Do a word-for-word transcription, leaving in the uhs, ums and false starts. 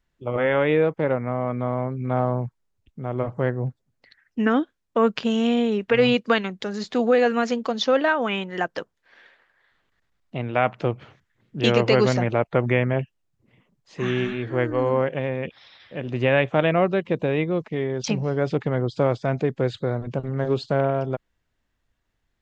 Lo he oído, pero no, no, no, no lo juego. ¿No? Ok, pero No. y, bueno, entonces tú juegas más en consola o en laptop. En laptop. ¿Y qué Yo te juego en gusta? mi laptop gamer. Sí, Ah, juego eh, el de Jedi Fallen Order, que te digo que es un sí. juegazo que me gusta bastante y pues, pues a mí también me gusta